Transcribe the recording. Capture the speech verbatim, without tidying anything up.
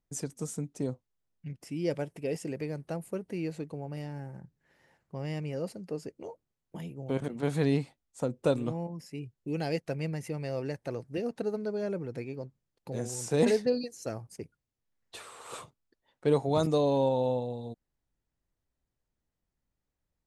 en cierto sentido. Sí, aparte que a veces le pegan tan fuerte y yo soy como media, como media miedosa, entonces, no, ay, como Pre- que, Preferí saltarlo. no, sí. Y una vez también me encima me doblé hasta los dedos tratando de pegar la pelota, que con, ¿En como con serio? tres dedos guinzados, sí. Pero jugando